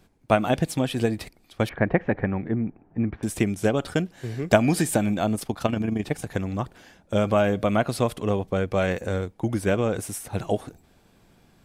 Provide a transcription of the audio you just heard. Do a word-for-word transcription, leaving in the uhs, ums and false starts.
beim iPad zum Beispiel ist ja die, zum Beispiel keine Texterkennung im, in dem System selber drin. Mhm. Da muss ich es dann in ein anderes Programm, damit mir die Texterkennung macht. Äh, bei, bei Microsoft oder bei, bei äh, Google selber ist es halt auch